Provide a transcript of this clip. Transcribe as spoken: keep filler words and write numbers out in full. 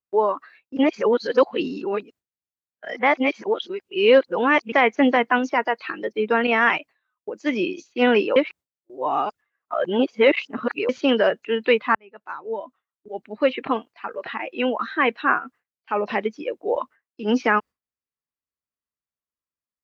我应该写我只是回忆，我呃，但是那写我属于也有我还在正在当下在谈的这一段恋爱，我自己心里有我呃，你也许和有性的就是对他的一个把握，我不会去碰塔罗牌，因为我害怕塔罗牌的结果影响。